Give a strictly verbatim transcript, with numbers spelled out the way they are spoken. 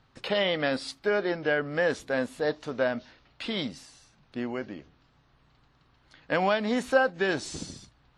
came and stood in their midst and said to them, "Peace be with you." And when he said this,